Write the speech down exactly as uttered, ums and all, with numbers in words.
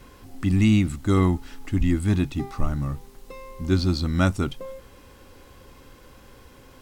believe go to the Avidity primer. This is a method